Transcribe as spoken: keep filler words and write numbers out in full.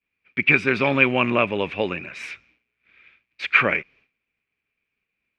Because there's only one level of holiness. It's Christ.